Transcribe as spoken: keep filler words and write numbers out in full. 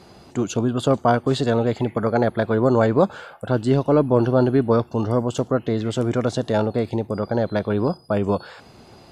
চৌবিশ বছৰ পাৰ কৰিছে তেওঁলোকে এইখিনি পদৰ কাৰণে এপ্লাই কৰিব নোৱাৰিব অৰ্থাৎ যিসকলৰ বন্ধু বান্ধৱী বয়স পোন্ধৰ বছৰৰ পৰা তেইছ বছৰৰ ভিতৰত আছে তেওঁলোকে এইখিনি পদৰ কাৰণে এপ্লাই কৰিব পাৰিব